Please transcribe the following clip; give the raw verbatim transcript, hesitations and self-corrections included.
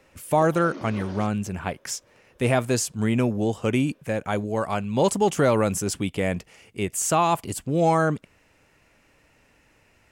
farther on your runs and hikes. They have this merino wool hoodie that I wore on multiple trail runs this weekend. It's soft, it's warm.